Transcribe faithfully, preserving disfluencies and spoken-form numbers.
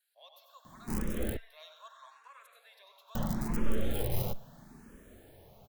ଅଧିକ ଭଡ଼ା ପାଇବାରେ ଡ୍ରାଇଭର ଲମ୍ବା ରାସ୍ତା ଦେଇ ଯାଉଥିବା